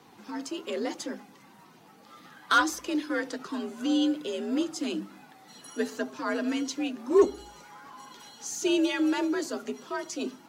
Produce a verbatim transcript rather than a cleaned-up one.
party a letter asking her to convene a meeting with the parliamentary group, senior members of the party,